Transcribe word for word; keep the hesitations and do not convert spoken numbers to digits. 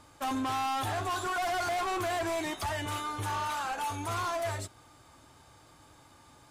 చూడగలేము మేదిని పైన